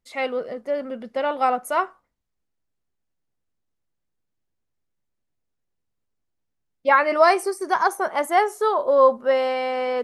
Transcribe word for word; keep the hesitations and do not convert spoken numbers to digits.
مش حلو بالطريقة الغلط، صح؟ يعني الواي صوص ده اصلا اساسه